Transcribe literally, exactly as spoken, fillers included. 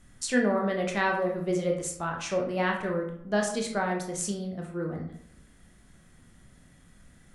Mister Norman, a traveler who visited the spot shortly afterward, thus describes the scene of ruin.